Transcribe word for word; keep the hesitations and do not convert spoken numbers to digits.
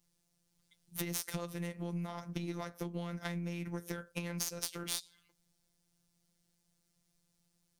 This covenant will not be like the one I made with their ancestors.